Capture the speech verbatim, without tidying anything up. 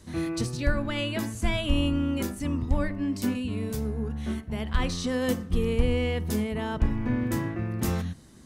Just your way of saying it's important to you that I should give it up.